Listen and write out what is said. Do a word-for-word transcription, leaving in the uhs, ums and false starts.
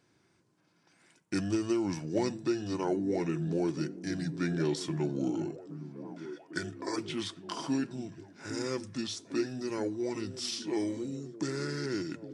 And then there was one thing that I wanted more than anything else in the world. And I just couldn't have this thing that I wanted so bad.